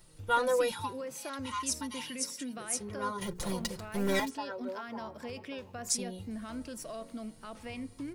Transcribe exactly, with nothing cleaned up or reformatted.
On their way home, die U S A mit diesen Beschlüssen weiter vom Freihandel und einer regelbasierten Handelsordnung abwenden.